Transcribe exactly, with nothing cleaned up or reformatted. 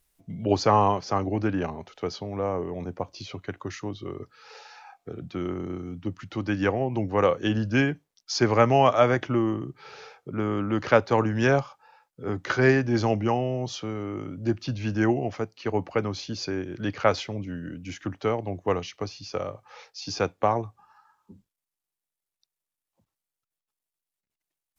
Bon, c'est un, c'est un gros délire, hein. De toute façon, là, euh, on est parti sur quelque chose euh, de, de plutôt délirant. Donc voilà. Et l'idée, c'est vraiment avec le, le, le créateur lumière, euh, créer des ambiances, euh, des petites vidéos en fait qui reprennent aussi ces, les créations du, du sculpteur. Donc voilà, je sais pas si ça, si ça te parle.